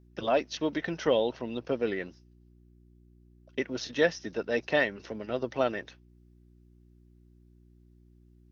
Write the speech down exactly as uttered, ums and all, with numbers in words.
The lights will be controlled from the pavilion. It was suggested that they came from another planet.